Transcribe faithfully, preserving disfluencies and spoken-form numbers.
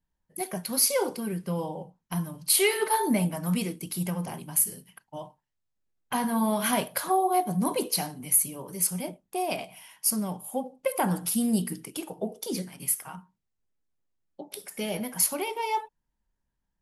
なんか年を取ると、あの、中顔面が伸びるって聞いたことあります？なんかこうあの、はい、顔がやっぱ伸びちゃうんですよ。で、それって、その、ほっぺたの筋肉って結構大きいじゃないですか。大きくて、なんかそれがやっ